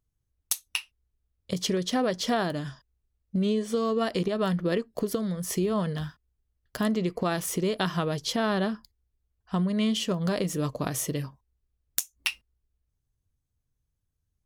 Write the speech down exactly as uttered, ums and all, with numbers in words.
Ekiro ky'abakyara n'eizooba eri abantu barikukuza omunsi yoona kandi rikwatsire aha bakyara hamwe n'enshonga ezibakwatsireho.